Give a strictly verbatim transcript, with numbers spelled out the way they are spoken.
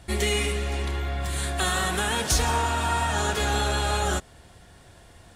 I'm a child.